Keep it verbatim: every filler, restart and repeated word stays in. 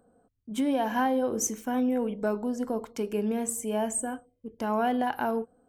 Juu ya hayo, usifanywe ubaguzi kwa kutegemea siasa, utawala au